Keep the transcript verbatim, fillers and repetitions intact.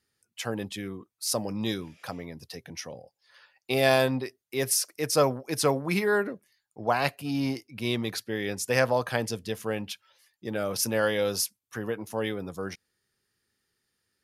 turn into someone new coming in to take control. And it's it's a it's a weird, wacky game experience. They have all kinds of different, you know, scenarios pre-written for you in the version